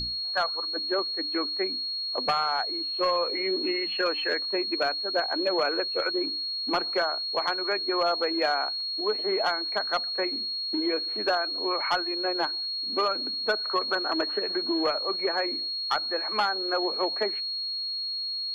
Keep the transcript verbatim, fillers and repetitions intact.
ta qurba joogta joogtay baa isoo isoo sheegtay dibaatada anna waa la socday marka waxaan uga jawaabayaa wixii aan ka qabtay iyo sidaan u xalinayna dadkoo dhan ama shacbigu waa og yahay Cabdiraxmaan wuxuu ka